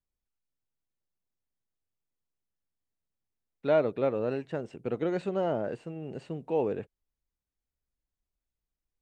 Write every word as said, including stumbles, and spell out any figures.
Claro, claro, dale el chance. Pero creo que es una, es un, es un cover.